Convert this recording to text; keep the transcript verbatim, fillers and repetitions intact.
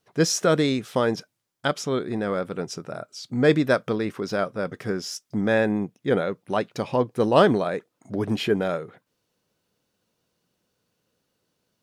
This study finds absolutely no evidence of that. Maybe that belief was out there because men, you know, like to hog the limelight, wouldn't you know?